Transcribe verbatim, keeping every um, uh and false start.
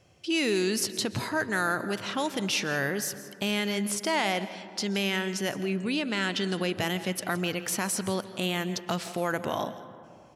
refuse to partner with health insurers and instead demand that we reimagine the way benefits are made accessible and affordable.